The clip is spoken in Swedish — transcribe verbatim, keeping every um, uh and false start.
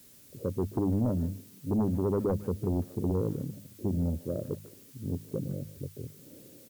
Så att det är kronan, de är båda döpta på israelen, kronans värdet, nyttjar man att släppa.